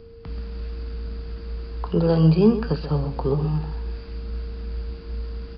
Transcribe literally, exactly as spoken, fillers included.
Блондинка за углом.